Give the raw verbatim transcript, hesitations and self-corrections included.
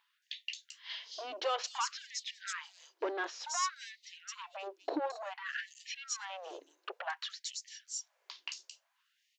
E just part of it tonight, but na small thing wey dey bring cold weather and tea mining to Plateau State.